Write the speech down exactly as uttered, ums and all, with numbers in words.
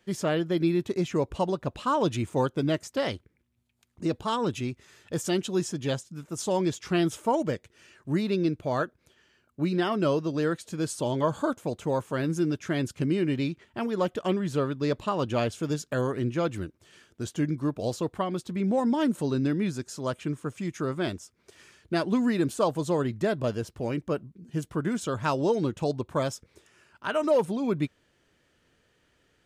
decided they needed to issue a public apology for it the next day. The apology essentially suggested that the song is transphobic, reading in part, "We now know the lyrics to this song are hurtful to our friends in the trans community, and we'd like to unreservedly apologize for this error in judgment." The student group also promised to be more mindful in their music selection for future events. Now, Lou Reed himself was already dead by this point, but his producer, Hal Willner, told the press, "I don't know if Lou would be